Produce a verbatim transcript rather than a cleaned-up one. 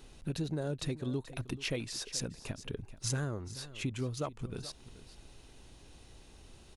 "Let us now take a look at the chase," said the captain. "Zounds, she draws up with us."